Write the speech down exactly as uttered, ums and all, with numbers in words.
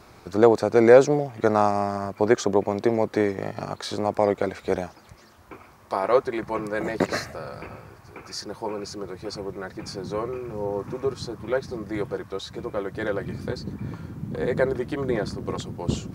Δουλεύω τις ατέλειές μου για να αποδείξω στον προπονητή μου ότι αξίζει να πάρω και άλλη ευκαιρία. Παρότι λοιπόν δεν έχεις τα... τις συνεχόμενες συμμετοχές από την αρχή της σεζόν, ο Τούντορφ σε τουλάχιστον δύο περιπτώσεις, και το καλοκαίρι αλλά και χθες, έκανε δική μνήμα στο πρόσωπό σου.